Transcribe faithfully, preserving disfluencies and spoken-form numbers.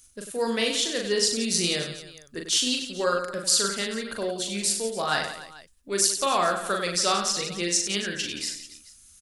The formation of this museum, the chief work of Sir Henry Cole's useful life, was far from exhausting his energies.